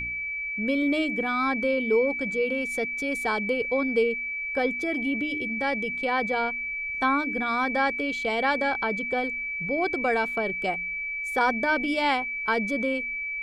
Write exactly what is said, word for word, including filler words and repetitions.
मिलने ग्रांऽ दे लोक जेह्ड़े सच्चे साद्दे होंदे कल्चर गी बी इं'दा दिक्खेआ जा तां ग्रांऽ दा ते शैह्‌रा दा अजकल बोह्त बड़ा फर्क ऐ साद्दा बी ऐ अज्ज दे